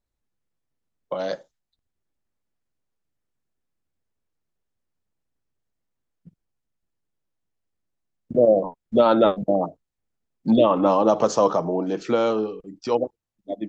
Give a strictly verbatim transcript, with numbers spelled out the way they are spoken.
Ouais. Non, non, non, non. Non, non, on n'a pas ça au Cameroun. Les fleurs, tu- on va regarder